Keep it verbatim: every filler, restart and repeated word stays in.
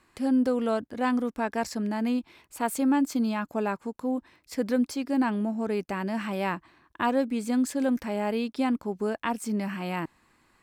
धोन दौलत रां रुपा गारसोमनानै सासे मानसिनि आखल आखुखौ सोद्रोमथि गोनां महरै दानो हाया आरो बिजों सोलोंथायारि गियानखौबो आरजिनो हाया.